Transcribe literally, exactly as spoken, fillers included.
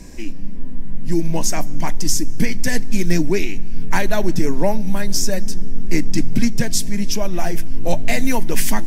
You must have participated in a way, either with a wrong mindset, a depleted spiritual life, or any of the factors